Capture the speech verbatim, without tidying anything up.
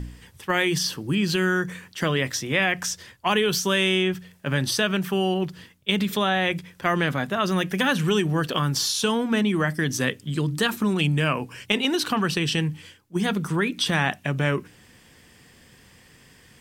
Thrice, Weezer, Charlie X C X, Audioslave, Avenged Sevenfold, Anti-Flag, Powerman five thousand. Like, the guy's really worked on so many records that you'll definitely know. And in this conversation, we have a great chat about